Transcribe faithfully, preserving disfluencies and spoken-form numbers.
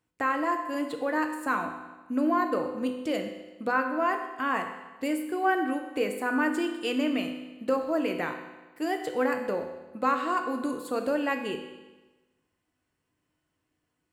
ᱛᱟᱞᱟ ᱠᱟᱸᱪ ᱚᱲᱟᱜ ᱥᱟᱣ ᱱᱚᱣᱟ ᱫᱚ ᱢᱤᱫᱴᱟᱝ ᱵᱟᱜᱽᱣᱟᱱ ᱟᱨ ᱨᱟᱹᱥᱠᱟᱹᱣᱟᱱ ᱨᱩᱯᱛᱮ ᱥᱟᱢᱟᱡᱤᱠ ᱮᱱᱮᱢᱮ ᱫᱚᱦᱚ ᱞᱮᱫᱟ ᱾ ᱠᱟᱸᱪ ᱚᱲᱟᱜ ᱫᱚ ᱵᱟᱦᱟ ᱩᱫᱩᱜ ᱥᱚᱫᱚᱨ ᱞᱟᱹᱜᱤᱫ